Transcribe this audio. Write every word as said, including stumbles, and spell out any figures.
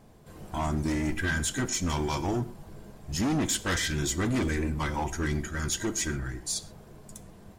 On the transcriptional level, gene expression is regulated by altering transcription rates.